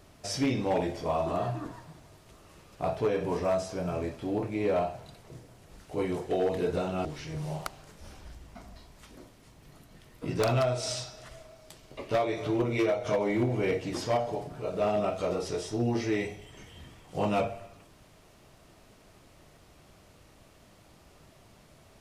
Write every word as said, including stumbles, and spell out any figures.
svim molitvama, a to je božanstvena liturgija koju ovdje danas užimo. I danas ta liturgija, kao i uvek i svakog dana kada se služi, ona